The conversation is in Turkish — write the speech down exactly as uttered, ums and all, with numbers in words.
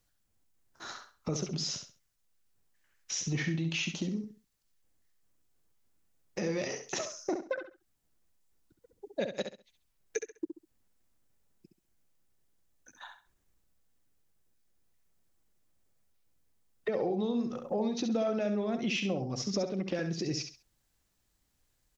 Hazır mısın? Düşündüğün kişi kim? Evet. Ya onun onun için daha önemli olan işin olması. Zaten o kendisi eski.